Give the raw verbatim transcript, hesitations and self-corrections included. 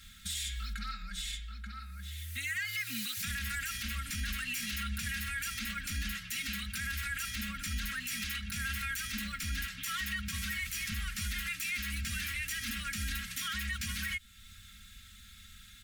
Akash Akash limb कडकड फोडून limb कडकड फोडून limb कडकड फोडून लिंब कडकड फोडून माझ्या कोंबड्याची फोडून घेतली कोयड्यानं झोडून माझ्या कोंबड्या